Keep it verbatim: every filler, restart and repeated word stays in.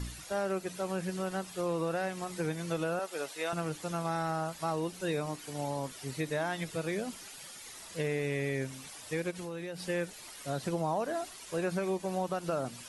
Claro que estamos diciendo en alto Doraemon, dependiendo de la edad, pero si a una persona más, más adulta, digamos como diecisiete años para arriba, eh, yo creo que podría ser, así como ahora, podría ser algo como Dan Dan.